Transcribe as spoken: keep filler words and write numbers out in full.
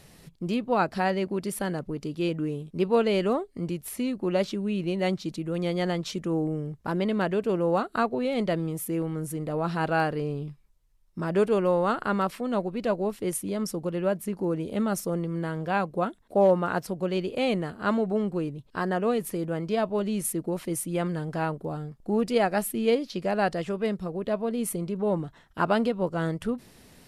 ndipo akhale kuti sanapwetekedwe. Ndipo lero ndi tsiku lachiwiri la mchitidwe onyanyala ntchitowu pamene madotolowa akuyenda m'misewu mzinda wa Harare. Madotolowa amafuna kupita ku ofesi ya mtsogoleri wa dzikoli Emmerson Mnangagwa, koma atsogoleri ena amubungweli analowetsedwa ndi apolisi ku ofesi ya Mnangagwa kuti akasiye chikalata chopempha kuti apolisi ndi boma apangepo kanthu